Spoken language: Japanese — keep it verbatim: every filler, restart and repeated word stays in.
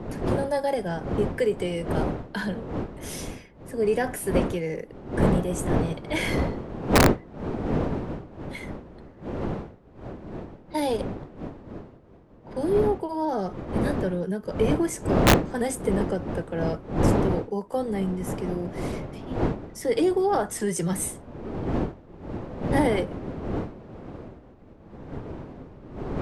時の流れがゆっくりというか、あのすごいリラックスできる国でしたね。はい。公用語は、え、なんだろう、なんか英語しか話してなかったから、ちょっとわかんないんですけど、フィそう、英語は通じます。はい。